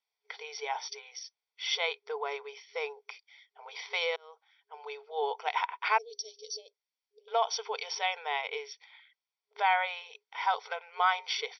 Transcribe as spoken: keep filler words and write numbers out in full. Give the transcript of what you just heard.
Ecclesiastes shape the way we think and we feel and we walk? Like, how, how do we take it? So lots of what you're saying there is very helpful and mind shift